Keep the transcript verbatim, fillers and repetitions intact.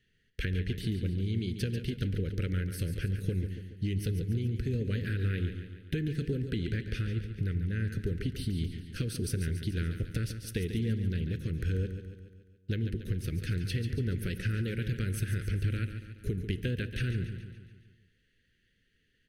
ภายในพิธีวันนี้มีเจ้าหน้าที่ตำรวจประมาณ สองพัน คนยืนสงบนิ่งเพื่อไว้อาลัยโดยมีขบวนปี่แบ็กไพป์นำหน้าขบวนพิธีเข้าสู่สนามกีฬาออปตัสสเตเดียมในนครเพิร์ธและมีบุคคลสำคัญเช่นผู้นำฝ่ายค้านในรัฐบาลสหพันธรัฐคุณปีเตอร์ดัตตัน